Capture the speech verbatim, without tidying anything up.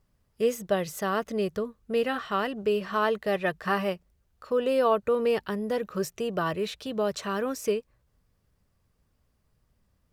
इस बरसात ने तो मेरा हाल बेहाल कर रखा है। खुले ऑटो में अंदर घुसती बारिश की बौछारों से